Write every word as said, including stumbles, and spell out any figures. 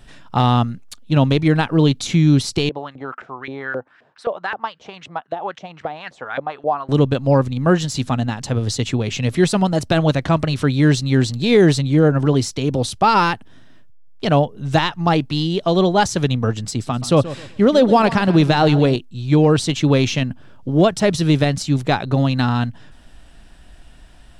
Um, you know, maybe you're not really too stable in your career. So that might change my, that would change my answer. I might want a little bit more of an emergency fund in that type of a situation. If you're someone that's been with a company for years and years and years and you're in a really stable spot, you know, that might be a little less of an emergency fund. So, so you really, really want to kind of evaluate your situation, what types of events you've got going on.